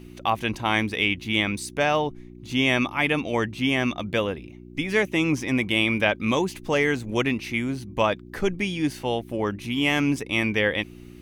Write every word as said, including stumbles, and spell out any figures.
oftentimes a G M spell, G M item, or G M ability. These are things in the game that most players wouldn't choose, but could be useful for G Ms and their